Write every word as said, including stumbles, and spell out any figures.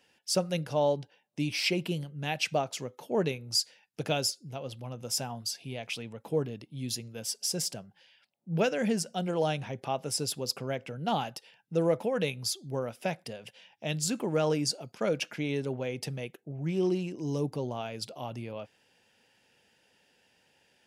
something called the Shaking Matchbox Recordings, because that was one of the sounds he actually recorded using this system. Whether his underlying hypothesis was correct or not, the recordings were effective, and Zuccarelli's approach created a way to make really localized audio.